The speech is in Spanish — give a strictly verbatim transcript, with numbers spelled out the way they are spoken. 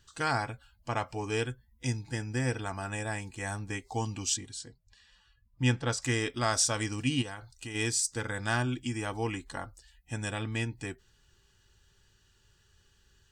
buscar para poder entender la manera en que han de conducirse. Mientras que la sabiduría, que es terrenal y diabólica, generalmente